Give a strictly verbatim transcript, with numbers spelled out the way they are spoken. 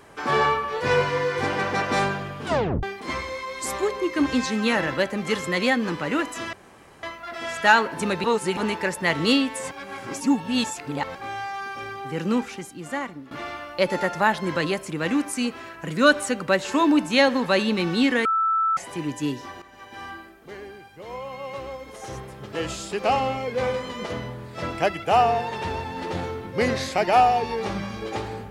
Спутником инженера в этом дерзновенном полете стал демобилизованный красноармеец Зюбисля. Вернувшись из армии, этот отважный боец революции рвется к большому делу во имя мира и людей. Мы верст не считаем, когда мы шагаем